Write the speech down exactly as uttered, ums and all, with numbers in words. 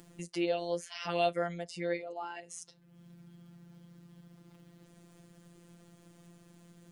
these deals, however, materialized.